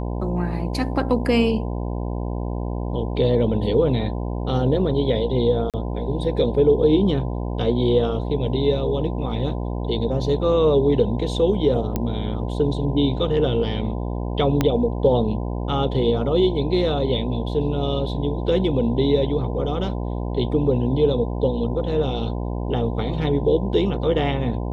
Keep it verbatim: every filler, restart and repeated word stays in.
ở ngoài chắc vẫn ok. Ok rồi, mình hiểu rồi nè. À, nếu mà như vậy thì à, bạn cũng sẽ cần phải lưu ý nha. Tại vì à, khi mà đi à, qua nước ngoài á thì người ta sẽ có quy định cái số giờ mà học sinh sinh viên có thể là làm trong vòng một tuần. À, thì à, đối với những cái à, dạng mà học sinh à, sinh viên quốc tế như mình đi à, du học qua đó đó thì trung bình hình như là một tuần mình có thể là làm khoảng hai mươi bốn tiếng là tối đa nè.